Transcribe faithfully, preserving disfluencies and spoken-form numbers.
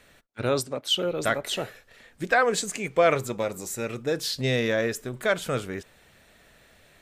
Raz, dwa, trzy, raz, tak. dwa, trzy. Witamy wszystkich bardzo, bardzo serdecznie. Ja jestem Karczmarz.